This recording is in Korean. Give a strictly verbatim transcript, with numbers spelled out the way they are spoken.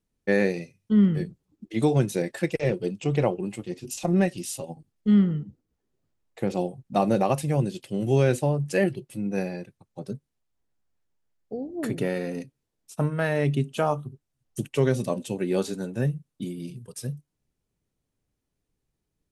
예, 그 음, 미국은 이제 크게 왼쪽이랑 오른쪽에 그 산맥이 있어. 음, 그래서 나는 나 같은 경우는 이제 동부에서 제일 높은 데를 갔거든. 오, 그게 산맥이 쫙 북쪽에서 남쪽으로 이어지는데 이 뭐지?